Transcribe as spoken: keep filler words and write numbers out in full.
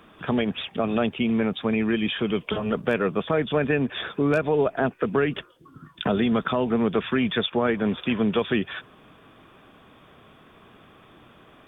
coming on nineteen minutes when he really should have done better. The sides went in level at the break. Ali McColgan with a free just wide, and Stephen Duffy